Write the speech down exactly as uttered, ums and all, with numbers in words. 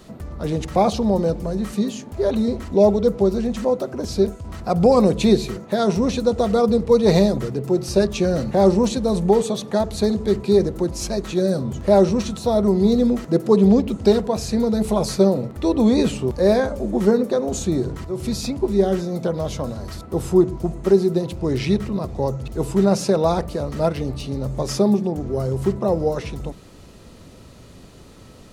A gente passa um momento mais difícil e ali, logo depois, a gente volta a crescer. A boa notícia, reajuste da tabela do imposto de renda, depois de sete anos. Reajuste das bolsas CAPES C N P Q, depois de sete anos. Reajuste do salário mínimo, depois de muito tempo acima da inflação. Tudo isso é o governo que anuncia. Eu fiz cinco viagens internacionais. Eu fui com o presidente para o Egito, na COP. Eu fui na CELAC, na Argentina. Passamos no Uruguai. Eu fui para Washington.